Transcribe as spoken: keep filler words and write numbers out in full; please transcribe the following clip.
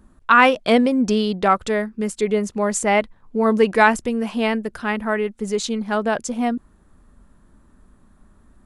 "I am indeed, doctor," Mister Dinsmore said, warmly grasping the hand the kind-hearted physician held out to him.